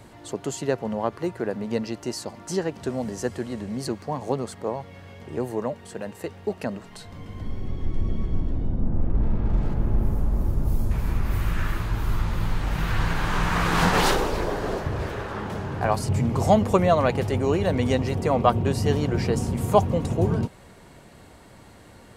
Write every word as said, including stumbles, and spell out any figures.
sont aussi là pour nous rappeler que la Mégane G T sort directement des ateliers de mise au point Renault Sport, et au volant, cela ne fait aucun doute. Alors c'est une grande première dans la catégorie, la Mégane G T embarque de série le châssis Fort Control.